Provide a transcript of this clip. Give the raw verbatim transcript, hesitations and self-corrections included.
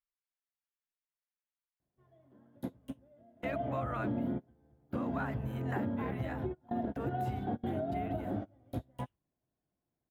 Epo rọ̀bì tó wà ní Liberia kò tó ti Nàìjíríà.